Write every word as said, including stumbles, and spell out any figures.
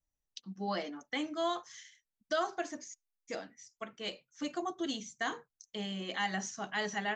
Bueno, tengo dos percepciones, porque fui como turista eh, a, la, zo- al Salar